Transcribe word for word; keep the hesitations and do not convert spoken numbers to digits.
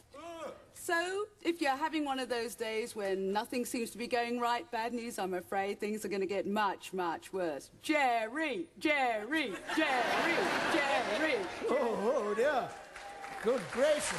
So, if you're having one of those days when nothing seems to be going right, bad news, I'm afraid things are going to get much, much worse. Jerry, Jerry, Jerry, Jerry. Oh, oh, dear. Good gracious.